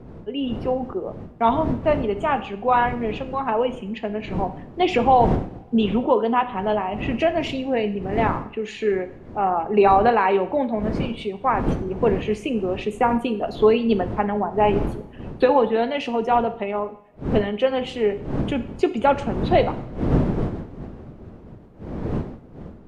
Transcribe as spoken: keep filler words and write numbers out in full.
利益纠葛，然后在你的价值观、人生观还未形成的时候，那时候你如果跟他谈得来，是真的是因为你们俩就是呃聊得来，有共同的兴趣话题，或者是性格是相近的，所以你们才能玩在一起。所以我觉得那时候交的朋友可能真的是就就比较纯粹吧。